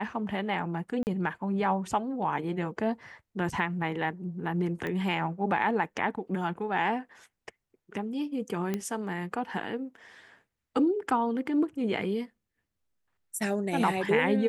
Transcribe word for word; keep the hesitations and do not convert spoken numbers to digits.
không thể nào mà cứ nhìn mặt con dâu sống hoài vậy được á. Rồi thằng này là là niềm tự hào của bả, là cả cuộc đời của bả. Cảm giác như trời ơi, sao mà có thể úm con đến cái mức như vậy á. Sau Nó này độc hai đứa hại dữ